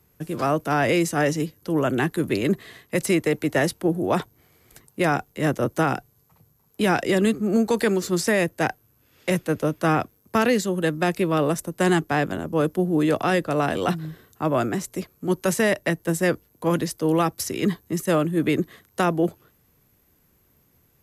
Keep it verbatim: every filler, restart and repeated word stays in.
Väkivaltaa ei saisi tulla näkyviin, että siitä ei pitäisi puhua. Ja, ja, tota, ja, ja nyt mun kokemus on se, että, että tota, parisuhdeväkivallasta tänä päivänä voi puhua jo aika lailla mm. avoimesti. Mutta se, että se kohdistuu lapsiin, niin se on hyvin tabu.